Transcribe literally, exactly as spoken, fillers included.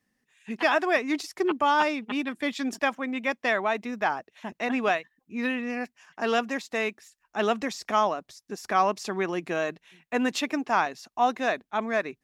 Yeah, otherwise, you're just gonna buy meat and fish and stuff when you get there. Why do that? Anyway, you, I love their steaks. I love their scallops. The scallops are really good. And the chicken thighs, all good. I'm ready.